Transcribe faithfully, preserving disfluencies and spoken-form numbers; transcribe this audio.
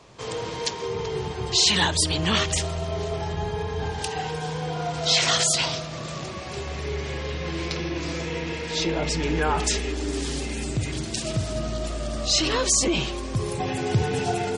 She loves me not. She loves me. She loves me not. She loves me.